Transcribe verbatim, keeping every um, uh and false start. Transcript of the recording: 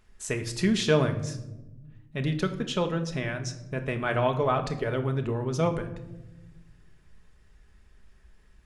saves two shillings. And he took the children's hands, that they might all go out together when the door was opened.